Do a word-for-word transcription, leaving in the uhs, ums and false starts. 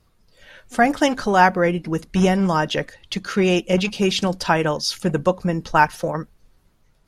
Franklin collaborated with B N Logic to create educational titles for the Bookman platform.